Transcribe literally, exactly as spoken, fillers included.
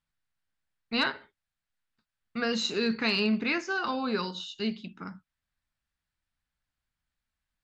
É? Mas eh, quem? A empresa ou eles? A equipa?